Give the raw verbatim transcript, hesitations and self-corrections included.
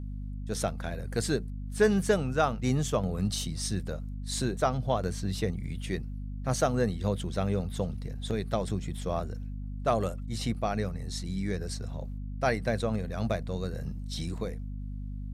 就散开了。可是真正让林爽文起事的是彰化的知县于俊，他上任以后主张用重点，所以到处去抓人。到了一七八六年十一月的时候，大理戴庄有两百多个人集会，